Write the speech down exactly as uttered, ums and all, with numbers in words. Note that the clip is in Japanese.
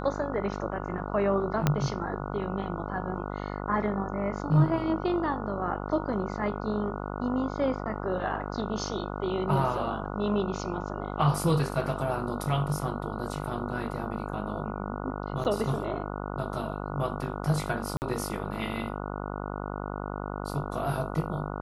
と住んでる人たちの雇用を奪ってしまうっていう面も多分あるので、その辺フィンランドは特に最近移民政策が厳しいっていうニュースは耳にしますね。ああ、そうですか。だからあのトランプさんと同じ考えでアメリカの、まあ、そうですね。なんか、まあ、で確かにそうですよね。そっか、あ、でも